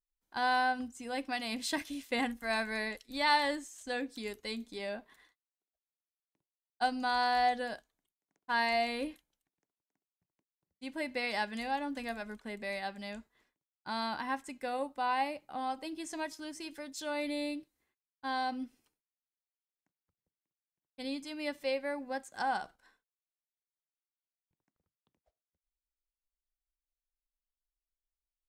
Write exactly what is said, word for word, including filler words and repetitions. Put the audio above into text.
Um, do you like my name? Shucky fan forever. Yes, so cute. Thank you. Ahmad, hi. Do you play Berry Avenue? I don't think I've ever played Berry Avenue. Uh, I have to go. Bye. Oh, thank you so much, Lucy, for joining. Um, can you do me a favor? What's up?